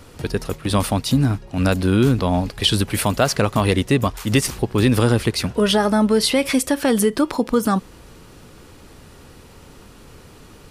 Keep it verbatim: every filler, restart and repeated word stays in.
peut-être plus enfantine, qu'on a d'eux dans quelque chose de plus fantasque, alors qu'en réalité, ben, l'idée c'est de proposer une vraie réflexion. Au Jardin Bossuet, Christophe Alzetto propose un